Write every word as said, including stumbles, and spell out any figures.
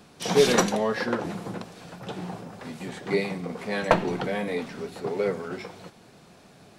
fitting washer. You just gain mechanical advantage with the levers.